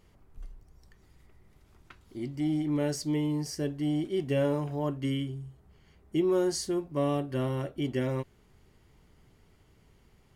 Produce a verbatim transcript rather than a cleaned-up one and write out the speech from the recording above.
Idi imasmin sadi idang hodi, imasubada idang